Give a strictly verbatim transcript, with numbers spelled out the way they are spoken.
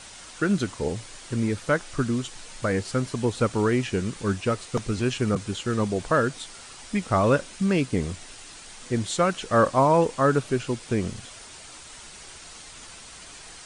Extrinsical, in the effect produced by a sensible separation or juxtaposition of discernible parts, we call it making. And such are all artificial things.